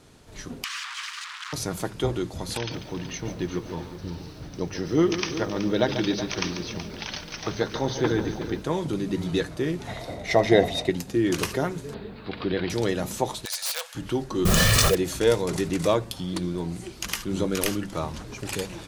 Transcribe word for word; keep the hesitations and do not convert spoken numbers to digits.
C'est un facteur de croissance, de production, de développement. Donc je veux faire un nouvel acte de décentralisation. Je préfère transférer des compétences, donner des libertés, changer la fiscalité locale pour que les régions aient la force nécessaire plutôt que d'aller faire des débats qui nous, nous emmèneront nulle part. Okay.